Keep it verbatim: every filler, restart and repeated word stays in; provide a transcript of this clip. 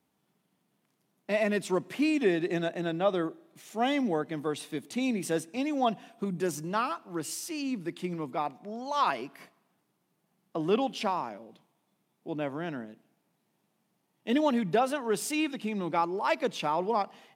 And it's repeated in, a, in another framework in verse fifteen. He says, anyone who does not receive the kingdom of God like a little child will never enter it. Anyone who doesn't receive the kingdom of God like a child will not